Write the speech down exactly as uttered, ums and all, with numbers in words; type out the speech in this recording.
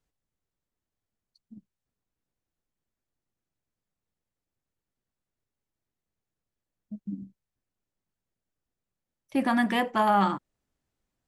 ていうかなんかやっぱ、